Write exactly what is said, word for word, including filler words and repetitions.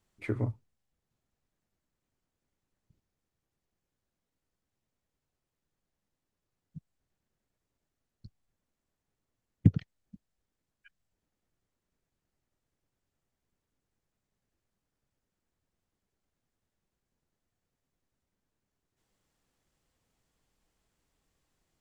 tu vois.